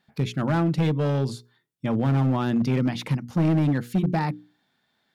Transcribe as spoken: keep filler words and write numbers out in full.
practitioner roundtables, you know, one-on-one data mesh kind of planning or feedback